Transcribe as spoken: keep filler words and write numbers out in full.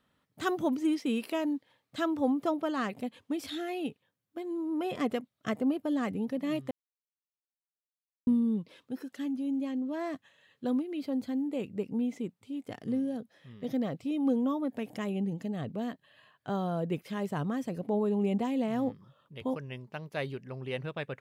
ทำผมสีๆกันทำผมทรงประหลาดกันไม่ใช่มันไม่อาจจะอาจจะไม่ประหลาดอย่างนี้ก็ได้แต่อืมมันคือการยืนยันว่าเราไม่มีชนชั้นเด็กเด็กมีสิทธิ์ที่จะเลือกในขณะที่เมืองนอกมันไปไกลกันถึงขนาดว่าเอ่อเด็กชายสามารถใส่กระโปรงไปโรงเรียนได้แล้วเด็กคนนึงตั้งใจหยุดโรงเรียนเพื่อไปประ